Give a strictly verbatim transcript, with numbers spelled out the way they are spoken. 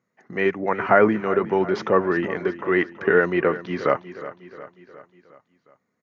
made one highly notable discovery in the Great Pyramid of Giza.